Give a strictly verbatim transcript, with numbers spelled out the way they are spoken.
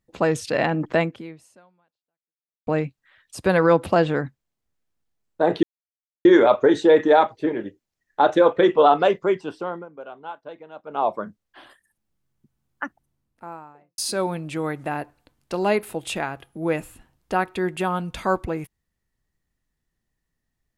place to end. Thank you so much. It's been a real pleasure. Thank you. I appreciate the opportunity. I tell people I may preach a sermon, but I'm not taking up an offering. I so enjoyed that delightful chat with Doctor John Tarpley.